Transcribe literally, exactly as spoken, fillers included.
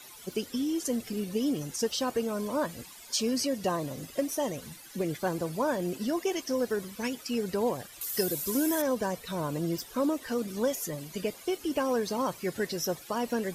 With the ease and convenience of shopping online, choose your diamond and setting. When you find the one, you'll get it delivered right to your door. Go to Blue Nile dot com and use promo code LISTEN to get fifty dollars off your purchase of five hundred